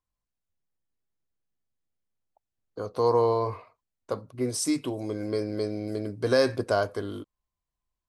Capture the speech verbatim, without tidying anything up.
يا ترى. طب جنسيته من من من من البلاد بتاعت